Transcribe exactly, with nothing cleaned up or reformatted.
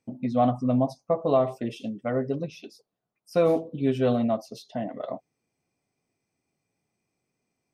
is one of the most popular fish and very delicious, though usually not sustainable.